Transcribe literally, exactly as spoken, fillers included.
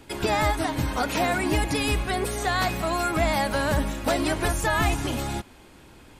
Together, I'll carry you deep inside forever when you're beside me.